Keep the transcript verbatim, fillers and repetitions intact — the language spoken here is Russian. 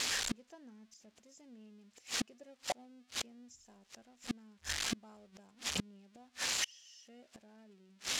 Детонация при замене гидрокомпенсаторов на балда Неба Шерали.